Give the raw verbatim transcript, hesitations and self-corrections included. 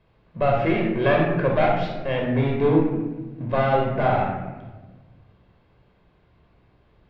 Buffy, lamb kebabs, and Medu Vada.